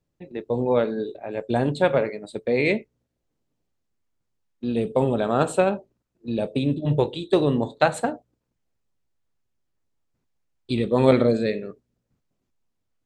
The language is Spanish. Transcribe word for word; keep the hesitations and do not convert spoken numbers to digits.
le pongo al- a la plancha para que no se pegue, le pongo la masa, la pinto un poquito con mostaza y le pongo el relleno.